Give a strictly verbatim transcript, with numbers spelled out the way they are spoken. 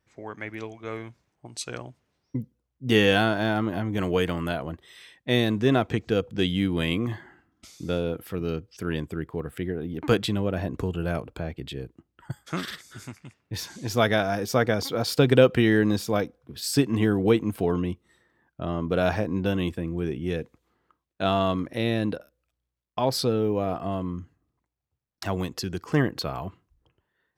before maybe it'll go on sale. Yeah, I, I'm I'm gonna wait on that one. And then I picked up the U-Wing, the for the three and three quarter figure. But you know what? I hadn't pulled it out of the package yet. it's it's like I it's like I, I stuck it up here and it's like sitting here waiting for me, um, but I hadn't done anything with it yet. Um, and also, uh, um, I went to the clearance aisle